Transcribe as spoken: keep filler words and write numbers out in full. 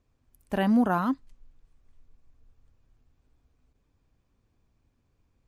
Tremura.